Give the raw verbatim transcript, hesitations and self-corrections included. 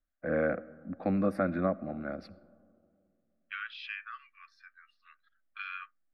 Ee, bu konuda sence ne yapmam lazım? Ya şeyden bahsediyorsun.